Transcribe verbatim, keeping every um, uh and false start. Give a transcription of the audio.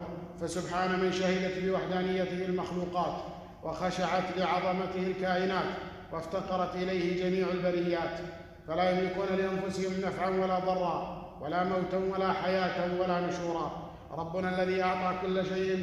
فسبحان من شهدت بوحدانيته المخلوقات وخشعت لعظمته الكائنات وافتقرت إليه جميع البريات، فلا يملكون لأنفسهم نفعا ولا ضرا ولا موتا ولا حياة ولا نشورا. ربنا الذي أعطى كل شيء